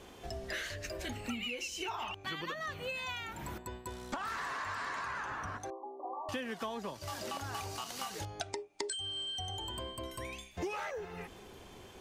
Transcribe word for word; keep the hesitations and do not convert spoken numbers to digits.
你别笑，来了，老弟。啊！真是高手。